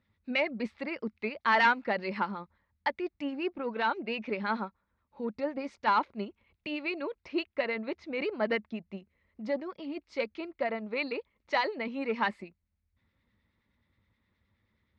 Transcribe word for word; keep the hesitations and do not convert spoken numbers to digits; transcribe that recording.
ਮੈਂ ਬਿਸਤਰੇ ਉੱਤੇ ਆਰਾਮ ਕਰ ਰਿਹਾ ਹਾਂ ਅਤੇ ਟੀਵੀ ਪ੍ਰੋਗਰਾਮ ਦੇਖ ਰਿਹਾ ਹਾਂ। ਹੋਟਲ ਦੇ ਸਟਾਫ ਨੇ ਟੀਵੀ ਨੂੰ ਠੀਕ ਕਰਨ ਵਿੱਚ ਮੇਰੀ ਮਦਦ ਕੀਤੀ ਜਦੋਂ ਇਹ ਚੈੱਕ ਇਨ ਕਰਨ ਵੇਲੇ ਚੱਲ ਨਹੀਂ ਰਿਹਾ ਸੀ।